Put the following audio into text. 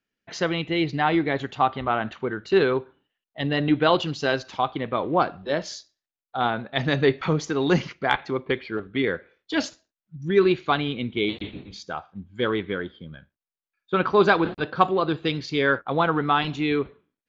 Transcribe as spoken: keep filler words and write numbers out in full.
seven, eight days, now you guys are talking about it on Twitter too. And then New Belgium says, talking about what? This? Um, and then they posted a link back to a picture of beer. Just really funny, engaging stuff, and very, very human. So I'm going to close out with a couple other things here. I want to remind you,